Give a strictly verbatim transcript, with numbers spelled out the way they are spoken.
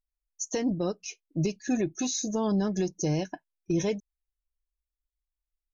Stenbock vécut le plus souvent en Angleterre et rédigea